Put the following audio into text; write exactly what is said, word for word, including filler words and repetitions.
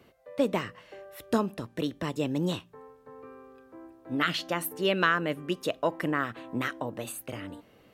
Teda v tomto prípade mne. Našťastie máme v byte okná na obe strany.